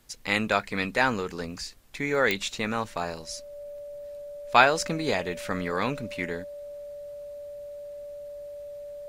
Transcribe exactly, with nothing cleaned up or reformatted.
and document download links to your H T M L files. Files can be added from your own computer